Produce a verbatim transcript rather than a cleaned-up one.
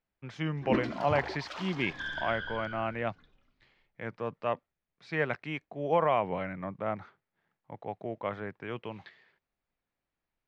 symbolin Aleksis Kivi aikoinaan ja, ja tota, siellä kiikkuu oravainen on tämän koko kuukausi sitten jutun